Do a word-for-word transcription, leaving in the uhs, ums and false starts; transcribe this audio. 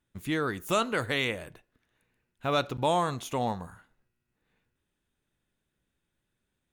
Fury, Thunderhead. How about the Barnstormer?